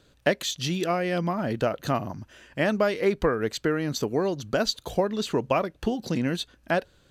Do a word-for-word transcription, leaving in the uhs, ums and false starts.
X G I M I dot com, and by Aiper. Experience the world's best cordless robotic pool cleaners at